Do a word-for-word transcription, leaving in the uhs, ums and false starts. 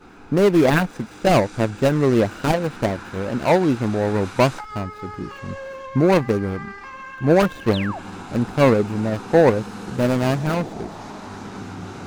may the axe itself have generally a higher factor and always a more robust constitution, more vigor, more strength and courage in their forests than in our houses.